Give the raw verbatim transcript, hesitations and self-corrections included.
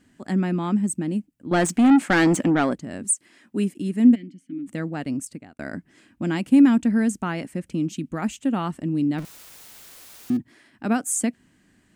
and my mom has many lesbian friends and relatives. We've even been to some of their weddings together. When I came out to her as bi at fifteen, she brushed it off and we never... About six